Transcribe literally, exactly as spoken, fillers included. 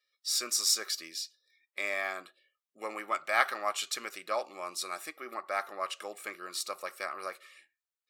since the sixties. And when we went back and watched the Timothy Dalton ones, and I think we went back and watched Goldfinger and stuff like that, and we're like,